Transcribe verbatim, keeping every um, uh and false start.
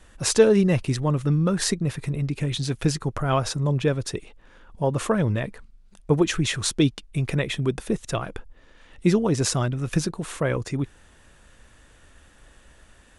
A sturdy neck is one of the most significant indications of physical prowess and longevity, while the frail neck, of which we shall speak in connection with the fifth type, is always a sign of the physical frailty which